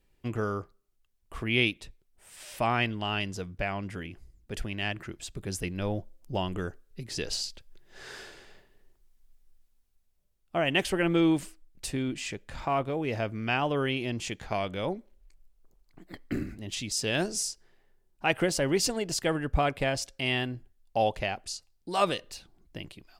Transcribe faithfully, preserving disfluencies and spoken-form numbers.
longer create fine lines of boundary between ad groups because they no longer exist. All right, next we're going to move to Chicago. We have Mallory in Chicago. And she says, "Hi, Chris. I recently discovered your podcast and all caps. Love it." Thank you, Mallory.